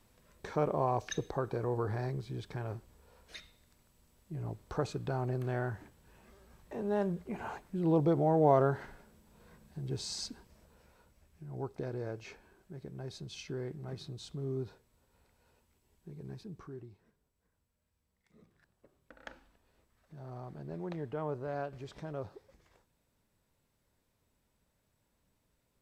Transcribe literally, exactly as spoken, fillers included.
cut off the part that overhangs. You just kind of, you know, press it down in there, and then, you know, use a little bit more water and just, you know, work that edge. Make it nice and straight, nice and smooth. Make it nice and pretty. Um, and then when you're done with that, just kind of